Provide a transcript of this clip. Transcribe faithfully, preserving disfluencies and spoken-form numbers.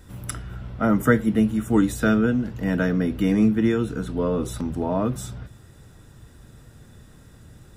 I'm Frankie Dinky forty-seven, and I make gaming videos as well as some vlogs.